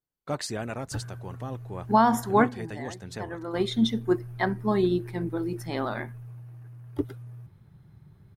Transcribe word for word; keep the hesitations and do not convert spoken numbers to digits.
Kaksi aina ratsastaa, kun on palkkua, Whilst working there, he had a relationship with employee Kimberly Taylor.